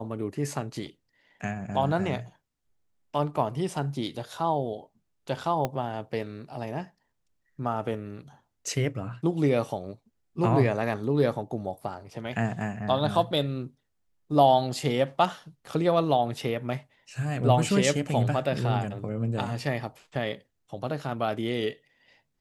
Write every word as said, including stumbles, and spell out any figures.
เอามาดูที่ซันจิอ่าอ่าอ่าตอนนั้นเนี่ยตอนก่อนที่ซันจิจะเข้าจะเข้ามาเป็นอะไรนะมาเป็นเชฟเหรอลูกเรือของลูอ๋อกเรือแล้วกันลูกเรือของกลุ่มหมวกฟางใช่ไหมอ่าอ่าอ่าตอนนั้อ่านเขาเป็นรองเชฟปะเขาเรียกว่าลองเชฟไหมใช่เหมือนรองเชผู้ช่วยเชฟอะไรอย่างงี้ปะฟของภัตตาคาไม่รู้เหมือนกันรผมไม่มั่นใจอ่าใช่ครับใช่ของภัตตาคารบาราดิเอ